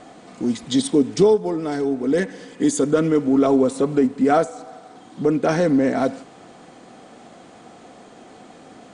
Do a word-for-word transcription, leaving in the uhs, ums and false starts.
जिसको जो बोलना है वो बोले। इस सदन में बोला हुआ शब्द इतिहास बनता है। मैं आज